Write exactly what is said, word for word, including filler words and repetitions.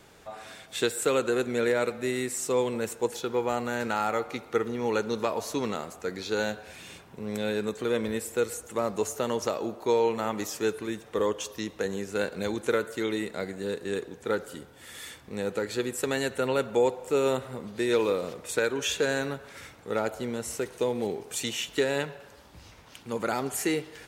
šest celá devět miliardy jsou nespotřebované nároky k prvnímu lednu dva tisíce osmnáct, takže jednotlivé ministerstva dostanou za úkol nám vysvětlit, proč ty peníze neutratili a kde je utratí. Takže víceméně tenhle bod byl přerušen, vrátíme se k tomu příště. No v rámci